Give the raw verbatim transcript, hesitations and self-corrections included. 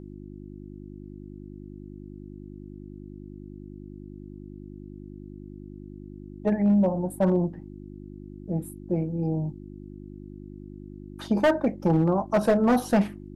Qué lindo, honestamente. Este, fíjate que no, o sea, no sé.